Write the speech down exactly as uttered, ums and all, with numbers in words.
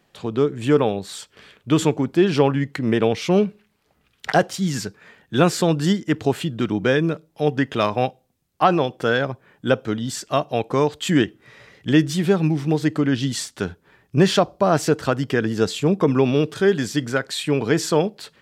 de violence. De son côté, Jean-Luc Mélenchon attise l'incendie et profite de l'aubaine en déclarant à Nanterre « La police a encore tué ». Les divers mouvements écologistes n'échappent pas à cette radicalisation, comme l'ont montré les exactions récentes